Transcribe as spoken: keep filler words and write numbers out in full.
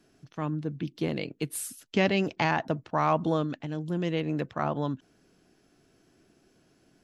from the beginning. It's getting at the problem and eliminating the problem.